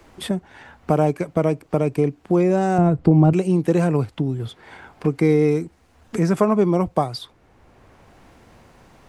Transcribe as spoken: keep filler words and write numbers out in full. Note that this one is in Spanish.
para que, para, para que él pueda tomarle interés a los estudios, porque esos fueron los primeros pasos.